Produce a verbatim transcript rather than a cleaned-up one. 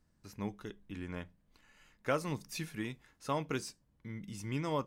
с наука или не. Казано в цифри, само през изминалата